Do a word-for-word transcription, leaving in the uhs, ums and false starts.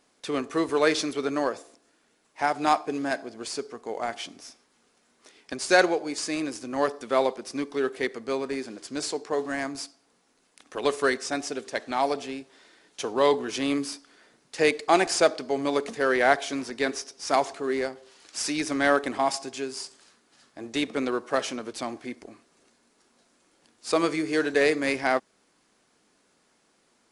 to improve relations with the North have not been met with reciprocal actions. Instead, what we've seen is the North develop its nuclear capabilities and its missile programs, proliferate sensitive technology to rogue regimes, take unacceptable military actions against South Korea, seize American hostages, and deepen the repression of its own people. Some of you here today may have